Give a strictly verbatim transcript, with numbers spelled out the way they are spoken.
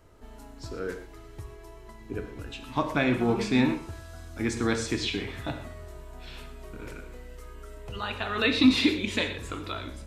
So, bit of a legend. Hot babe walks in, I guess the rest is history. uh, like our relationship, you say that sometimes.